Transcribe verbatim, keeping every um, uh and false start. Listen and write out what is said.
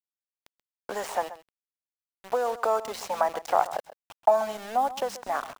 Listen, we'll go to see my betrothed, only not just now.